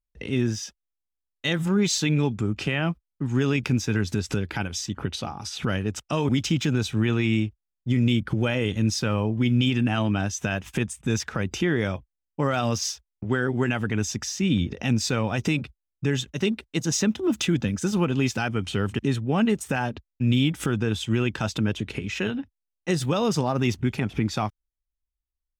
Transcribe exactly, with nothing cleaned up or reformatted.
is every single boot camp really considers this the kind of secret sauce, right? It's, oh, we teach in this really unique way. And so we need an L M S that fits this criteria or else we're, we're never going to succeed. And so I think there's, I think it's a symptom of two things. This is what at least I've observed is one, it's that need for this really custom education, as well as a lot of these boot camps being soft